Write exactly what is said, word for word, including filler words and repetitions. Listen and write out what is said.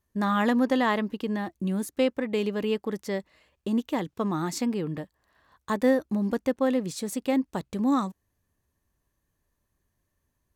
നാളെ മുതൽ ആരംഭിക്കുന്ന ന്യൂസ് പേപ്പർ ഡെലിവറിയെക്കുറിച്ച് എനിക്ക് അൽപ്പം ആശങ്കയുണ്ട്. അത് മുമ്പത്തെപ്പോലെ വിശ്വസിക്കാൻ പറ്റുമോ ആവോ?